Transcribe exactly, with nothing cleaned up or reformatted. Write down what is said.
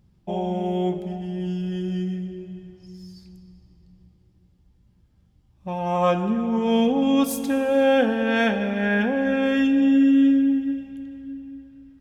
Agnus Dei